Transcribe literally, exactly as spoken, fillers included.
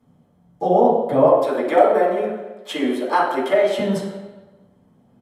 Or go up to the Go menu, choose Applications,